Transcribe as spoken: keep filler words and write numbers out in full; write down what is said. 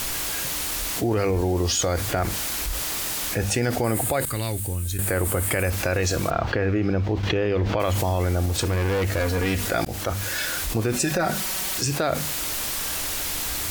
urheiluruudussa, että, että siinä kun on niin paikka laukoon, niin sitten ei rupea kädet tärisemään. Okei, viimeinen putti ei ollut paras mahdollinen, mutta se meni reikään ja se riittää. Mutta, mutta että sitä, sitä